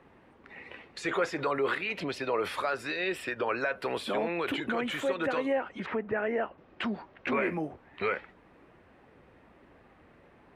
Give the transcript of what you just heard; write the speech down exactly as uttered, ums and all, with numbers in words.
C'est quoi? C'est dans le rythme, c'est dans le phrasé, c'est dans l'attention. Tu, quand non, tu sors de derrière, temps... il faut être derrière tout, tous ouais. les mots. Ouais.